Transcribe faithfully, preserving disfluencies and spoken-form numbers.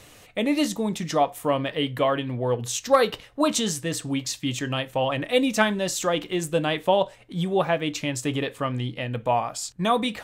And it is going to drop from a Garden World Strike, which is this week's featured Nightfall. And anytime this strike is the Nightfall, you will have a chance to get it from the end boss. Now, because